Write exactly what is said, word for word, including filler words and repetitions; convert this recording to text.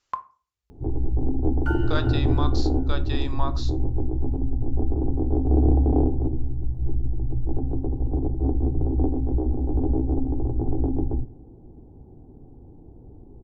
Катя и Макс, Катя и Макс.